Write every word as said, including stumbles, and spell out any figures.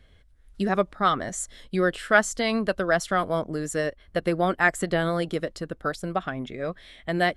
You have a promise. You are trusting that the restaurant won't lose it, that they won't accidentally give it to the person behind you, and that